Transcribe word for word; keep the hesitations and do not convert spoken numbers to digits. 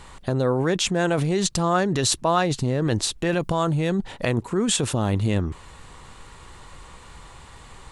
And the rich men of his time despised him, and spit upon him, and crucified him.